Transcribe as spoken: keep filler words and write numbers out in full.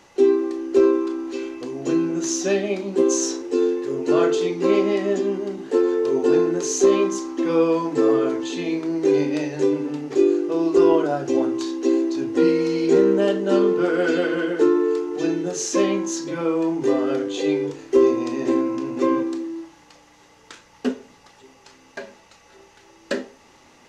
When the saints go marching in, when the saints go marching in, oh Lord, I want to be in that number. When the saints go marching in.